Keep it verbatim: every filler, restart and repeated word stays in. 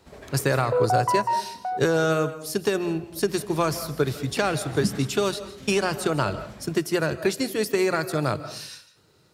Asta era acuzația. Suntem, sunteți cumva superficiali, supersticioși, irațional. Sunteți ira... Creștinismul este irațional.